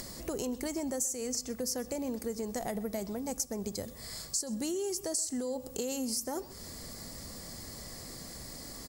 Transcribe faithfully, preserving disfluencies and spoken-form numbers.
to increase in the sales due to certain increase in the advertisement expenditure. So B is the slope, A is the